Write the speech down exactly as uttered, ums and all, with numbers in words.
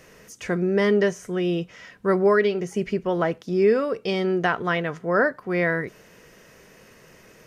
It's tremendously rewarding to see people like you in that line of work where